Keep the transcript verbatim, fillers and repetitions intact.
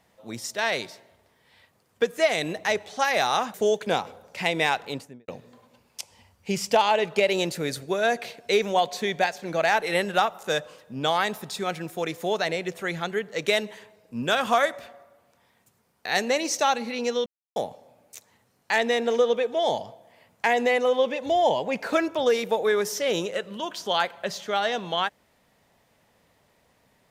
We stayed. But then a player, Faulkner, came out into the middle. He started getting into his work, even while two batsmen got out. It ended up for nine for two hundred forty-four. They needed three hundred. Again, no hope. And then he started hitting a little bit more. And then a little bit more. And then a little bit more. We couldn't believe what we were seeing. It looked like Australia might